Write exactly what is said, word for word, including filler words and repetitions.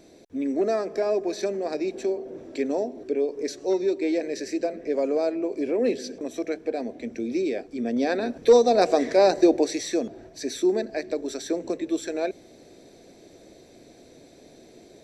Ninguna bancada de oposición nos ha dicho que no, pero es obvio que ellas necesitan evaluarlo y reunirse. Nosotros esperamos que entre hoy día y mañana todas las bancadas de oposición se sumen a esta acusación constitucional.